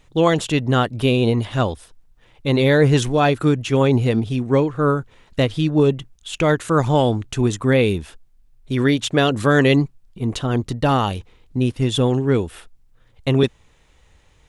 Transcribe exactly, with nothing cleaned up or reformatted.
Lawrence did not gain in health, and ere his wife could join him, he wrote her that he would start for home to his grave. He reached Mount Vernon in time to die neath his own roof, and with